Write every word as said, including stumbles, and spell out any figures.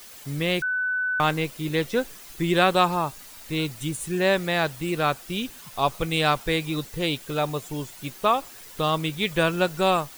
में इक पराने किले च फिरा दा हा ते जिसलै में अद्धी राती अपने आपै गी उत्थै इक्कला मसूस कीता तां मिगी डर लग्गा।